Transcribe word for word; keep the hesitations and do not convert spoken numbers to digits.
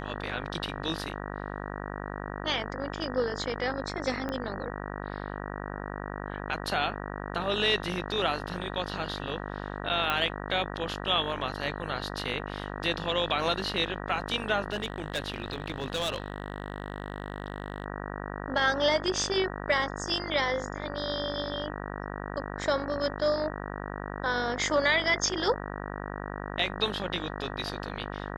হবে। আমি কি ঠিক বলছি? হ্যাঁ, তুমি ঠিক বলেছো। এটা হচ্ছে জাহাঙ্গীরনগর। আচ্ছা, তাহলে যেহেতু রাজধানীর কথা আসলো, আহ, আরেকটা প্রশ্ন আমার মাথায় এখন আসছে, যে ধরো বাংলাদেশের প্রাচীন রাজধানী কোনটা ছিল, তুমি কি বলতে পারো? বাংলাদেশের প্রাচীন রাজধানী খুব সম্ভবত আহ সোনারগাঁ ছিল। একদম সঠিক উত্তর দিছো তুমি।